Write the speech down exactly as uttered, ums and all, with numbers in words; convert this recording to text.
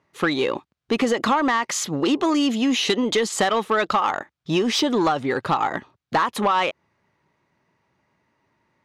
for you. Because at CarMax, we believe you shouldn't just settle for a car. You should love your car. That's why